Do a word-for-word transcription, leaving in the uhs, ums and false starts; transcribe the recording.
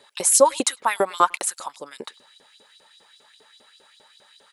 I saw he took my remark as a compliment.